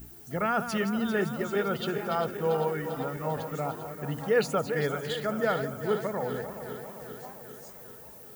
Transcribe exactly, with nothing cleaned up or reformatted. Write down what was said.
Grazie mille di aver accettato la nostra richiesta per scambiare due parole